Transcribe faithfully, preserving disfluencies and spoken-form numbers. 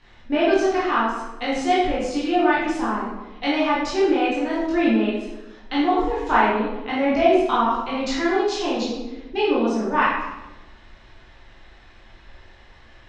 Mabel took a house, and Sid played studio right beside, and they had two maids and then three maids, and what with their fighting, and their days off, and eternally changing, Mabel was a wreck.